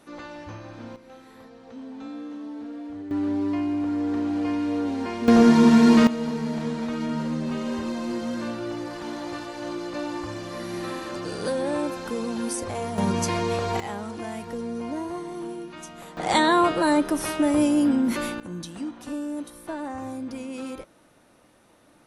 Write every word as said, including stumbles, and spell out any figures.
Love goes out, out like a light, out like a flame.